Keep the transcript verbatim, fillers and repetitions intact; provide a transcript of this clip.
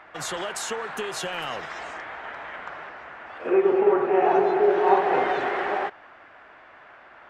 And so let's sort this out. Illegal forward pass.